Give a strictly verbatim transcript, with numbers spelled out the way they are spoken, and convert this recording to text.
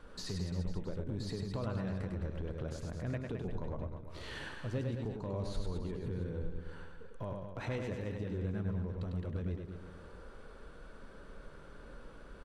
Őszén, október őszén talán elkerülhetőek lesznek. Ennek több oka van. Az egyik oka az, hogy ö, a helyzet egyelőre nem romlott annyira bevét.